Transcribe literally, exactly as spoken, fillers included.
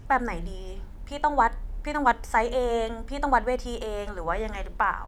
แบบไหนดีพี่ต้องวัดพี่ต้องวัดไซส์เองพี่ต้องวัดเวทีเองหรือว่ายังไงหรือเปล่า